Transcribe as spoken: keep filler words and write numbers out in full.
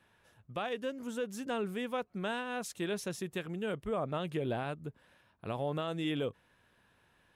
Biden vous a dit d'enlever votre masque et là, ça s'est terminé un peu en engueulade. Alors, on en est là.